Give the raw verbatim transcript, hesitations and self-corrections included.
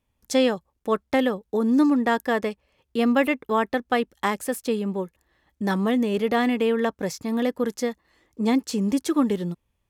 ച്ചയോ, പൊട്ടലോ ഒന്നുമുണ്ടാക്കാതെ embedded water pipe access ചെയ്യുമ്പോൾ നമ്മൾ നേരിടാനിടയുള്ള പ്രശ്നങ്ങളെക്കുറിച്ച് ഞാൻ ചിന്തിച്ചുകൊണ്ടിരുന്നു.